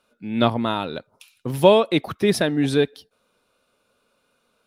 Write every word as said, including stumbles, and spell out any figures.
normal. Va écouter sa musique.